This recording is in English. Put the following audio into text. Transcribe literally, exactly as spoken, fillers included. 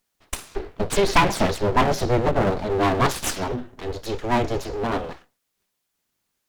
The two sensors were relatively liberal in their mass sum and degraded none.